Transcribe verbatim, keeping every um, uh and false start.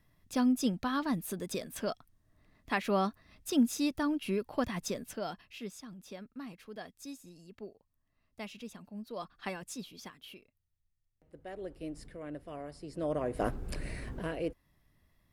将近八万次的检测。他说，近期当局扩大检测是向前迈出的积极一步，但是这项工作还要继续下去。The battle against coronavirus is not over. Uh, it